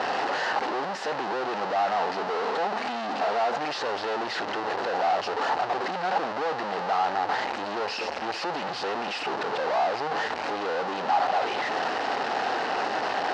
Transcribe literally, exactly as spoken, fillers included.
Lovi sebi godinu dana u životu i razmišljaš želiš u tu tetovažu. Ako ti nakon godine dana i još, još uvijek želiš tu tetovažu, ti je ovdje napravi.